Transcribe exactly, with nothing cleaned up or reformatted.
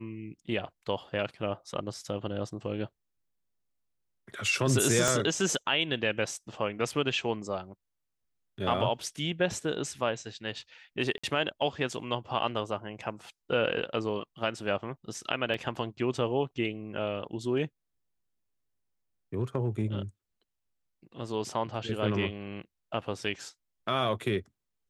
Hm, ja, doch, ja, klar. Das ist anders Teil von der ersten Folge. Das ist schon Es, es ist, sehr, es ist eine der besten Folgen, das würde ich schon sagen. Aber ja. ob es die beste ist, weiß ich nicht. Ich, ich meine, auch jetzt, um noch ein paar andere Sachen in den Kampf, äh, also reinzuwerfen, das ist einmal der Kampf von Gyotaro gegen äh, Uzui, Jotaro äh, gegen. also Sound Hilf mir Hashira nochmal. gegen Upper Six. Ah, okay.